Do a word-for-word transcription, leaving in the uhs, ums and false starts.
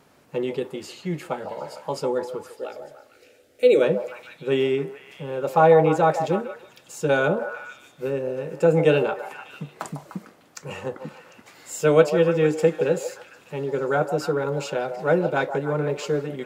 and you get these huge fireballs. Also works with flour. Anyway, the, uh, the fire needs oxygen, so the, it doesn't get enough. So what you're going to do is take this, and you're going to wrap this around the shaft right in the back, but you want to make sure that you